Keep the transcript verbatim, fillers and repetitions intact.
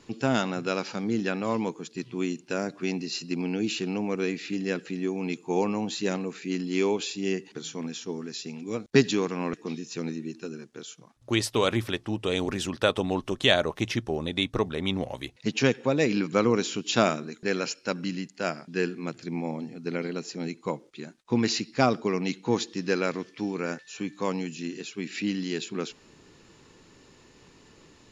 Lontana dalla famiglia normo-costituita, quindi si diminuisce il numero dei figli al figlio unico o non si hanno figli o si è persone sole, single, peggiorano le condizioni di vita delle persone. Questo riflettuto è un risultato molto chiaro che ci pone dei problemi nuovi. E cioè qual è il valore sociale della stabilità del matrimonio, della relazione di coppia? Come si calcolano i costi della rottura sui coniugi e sui figli e sulla